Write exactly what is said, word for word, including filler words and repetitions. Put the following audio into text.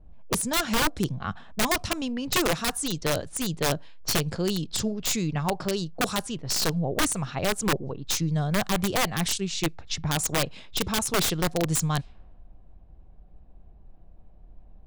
It's not helping 啊，然后他明明就有他自己的自己的钱可以出去，然后可以过他自己的生活，为什么还要这么委屈呢？那 at the end, actually she she passed away. She passed away. She left all this money.